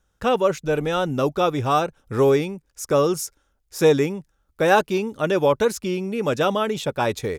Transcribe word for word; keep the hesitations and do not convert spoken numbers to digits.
આખા વર્ષ દરમિયાન નૌકાવિહાર, રોઈંગ, સ્કલ્સ, સેલિંગ, કયાકિંગ અને વોટર સ્કીઈંગની મજા માણી શકાય છે.